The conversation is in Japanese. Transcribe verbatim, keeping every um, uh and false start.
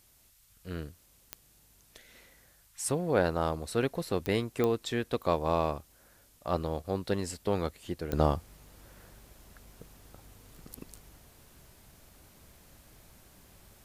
うん。そうやな。もうそれこそ勉強中とかは、あの、本当にずっと音楽聴いとるな。